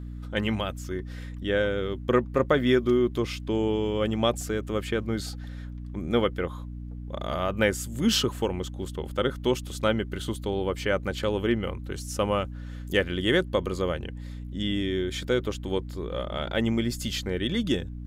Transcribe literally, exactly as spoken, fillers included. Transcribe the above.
анимации. Я про- проповедую то, что анимация — это вообще одно из... Ну, во-первых, одна из высших форм искусства. Во-вторых, то, что с нами присутствовало вообще от начала времен. То есть сама... Я религиовед по образованию. И считаю то, что вот анималистичная религия,